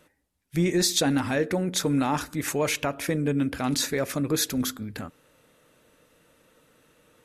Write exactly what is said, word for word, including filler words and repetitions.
Wie ist seine Haltung zum nach wie vor stattfindenden Transfer von Rüstungsgütern?